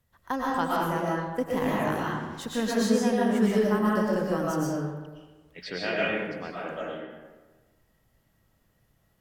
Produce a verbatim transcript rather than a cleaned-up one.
القافلة The Caravan. شكرا جزيلا لوجودك معنا دكتور جونزل. Thanks for having me. It's my pleasure.